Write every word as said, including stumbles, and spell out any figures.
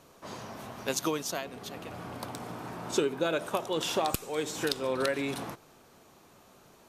Let's go inside and check it out. So we've got a couple of shocked oysters already.